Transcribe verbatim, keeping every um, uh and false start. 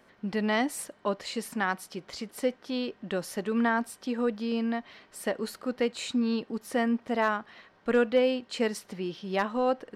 Dnes od šestnáct třicet do sedmnáct hodin se uskuteční u centra prodej čerstvých jahod